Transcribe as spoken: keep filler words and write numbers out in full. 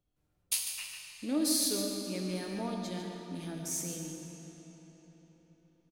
Nusu ya mia moja ni hamsini.